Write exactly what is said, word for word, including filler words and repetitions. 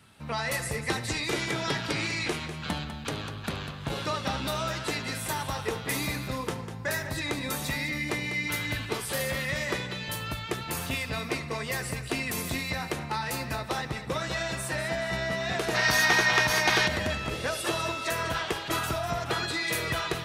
Pra esse gatinho aqui, toda noite de sábado eu pinto pertinho de você, que não me conhece, que um dia ainda vai me conhecer. Eu sou um cara que todo dia